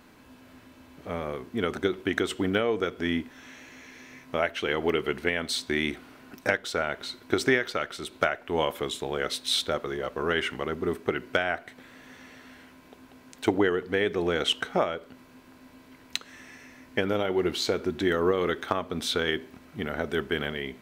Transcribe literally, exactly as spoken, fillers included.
uh, you know, the, because we know that the, well, actually I would have advanced the x-axis, because the x-axis backed off as the last step of the operation, but I would have put it back to where it made the last cut, and then I would have set the D R O to compensate, you know, had there been any